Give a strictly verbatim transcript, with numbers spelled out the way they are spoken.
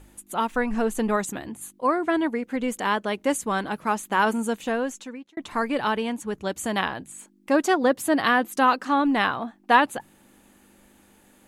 offering host endorsements, or run a reproduced ad like this one across thousands of shows to reach your target audience with Libsyn Ads. Go to libsyn ads dot com now. That's